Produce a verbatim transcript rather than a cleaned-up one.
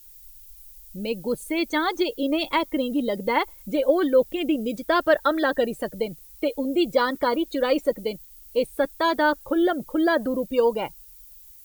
में गुस्से च आं जे इ'नें हैकरें गी लगदा ऐ जे ओह् लोकें दी निजता पर हमला करी सकदे न ते उं'दी जानकारी चुराई सकदे न। एह् सत्ता दा खु'ल्ल म खु'ल्ला दुरूपयोग ऐ।